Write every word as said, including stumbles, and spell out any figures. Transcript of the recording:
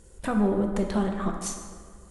Trouble with the toilet hots.